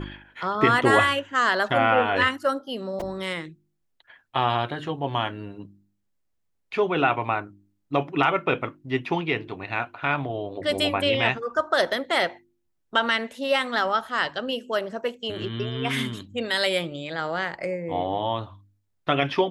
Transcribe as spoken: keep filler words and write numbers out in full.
อ๋อได้เตรียมตัวค่ะแล้วคุใช่ณบูมว่างช่วงกี่โมงอ่ะอ่าถ้าช่วงประมาณช่วงเวลาประมาณเราร้านมันเปิดเย็นช่วงเย็นถูกไหมฮะห้าโมงหกคือจโมงประมาณนี้ไหมริงๆอ่ะเขาก็เปิดตั้งแต่ประมาณเที่ยงแล้วอะค่ะก็มีคนเข้าไปกินอือีปิ้งย่าง ม กินอะไรอย่างนี้แล้วอะเอออ๋อดังนั้นช่วง